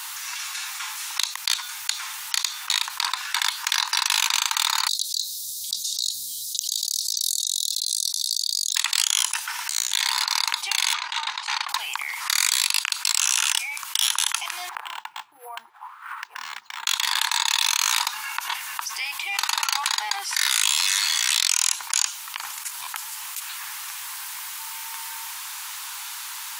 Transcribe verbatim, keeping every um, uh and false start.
Stay tuned for all this.